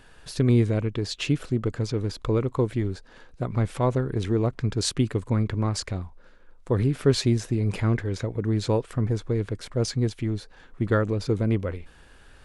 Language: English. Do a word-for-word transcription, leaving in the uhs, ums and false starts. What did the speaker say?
It seems to me that it is chiefly because of his political views that my father is reluctant to speak of going to Moscow, for he foresees the encounters that would result from his way of expressing his views regardless of anybody.